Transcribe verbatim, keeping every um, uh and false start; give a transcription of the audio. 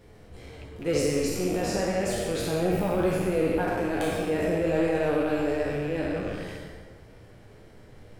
Desde distintas áreas, pues también favorece en parte la conciliación de la vida laboral y de familiar, ¿no?